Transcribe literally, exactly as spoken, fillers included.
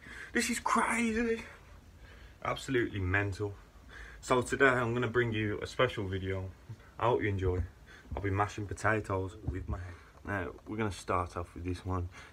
This is crazy. Absolutely mental. So today I'm going to bring you a special video. I hope you enjoy. I'll be mashing potatoes with my head. Now we're going to start off with this one.